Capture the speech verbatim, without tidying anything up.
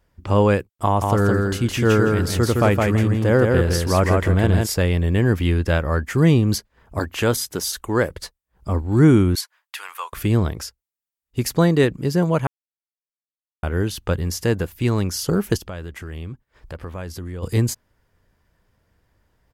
Poet, author, author teacher, teacher, and certified, certified dream, dream therapist Roger, Roger Jimenez say in an interview that our dreams are just a script, a ruse to invoke feelings. He explained it isn't what matters, but instead the feeling surfaced by the dream that provides the real insight.